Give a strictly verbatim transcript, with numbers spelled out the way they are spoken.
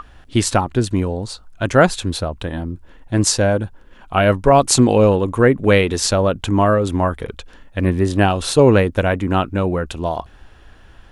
He stopped his mules, addressed himself to him, and said, "I have brought some oil a great way to sell at tomorrow's market, and it is now so late that I do not know where to lodge."